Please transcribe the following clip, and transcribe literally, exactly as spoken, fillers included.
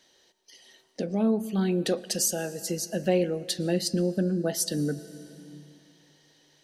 The Royal Flying Doctor Service is available to most northern and western